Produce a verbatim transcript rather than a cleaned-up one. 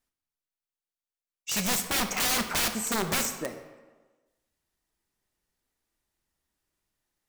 Should you spend time practicing this thing?